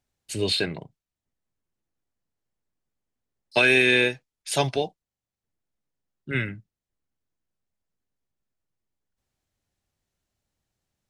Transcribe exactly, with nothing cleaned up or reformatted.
活動してんの？あ、えー、散歩？うん。